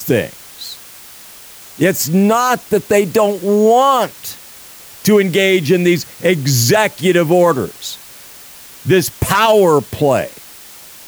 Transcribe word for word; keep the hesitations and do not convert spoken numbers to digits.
things. It's not that they don't want to engage in these executive orders, this power play.